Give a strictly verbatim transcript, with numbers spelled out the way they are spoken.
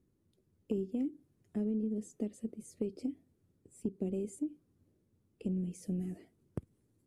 Ella ha venido a estar satisfecha si parece que no hizo nada.